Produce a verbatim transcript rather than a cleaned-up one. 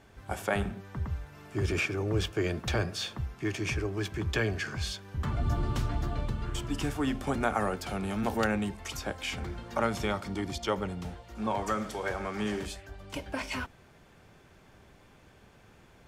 I faint. Beauty should always be intense. Beauty should always be dangerous. Just be careful you point that arrow, Tony. I'm not wearing any protection. I don't think I can do this job anymore. I'm not a rent boy, I'm a muse. Get back out.